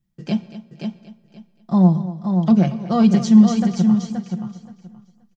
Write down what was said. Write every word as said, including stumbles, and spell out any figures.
게 어, 어, 오케이. 너 이제 질문 시작해봐. 질문 시작해봐.